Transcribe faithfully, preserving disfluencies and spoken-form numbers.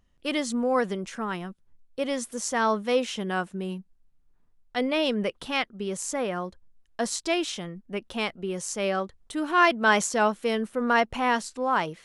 It is more than triumph. It is the salvation of me. A name that can't be assailed, a station that can't be assailed, to hide myself in from my past life.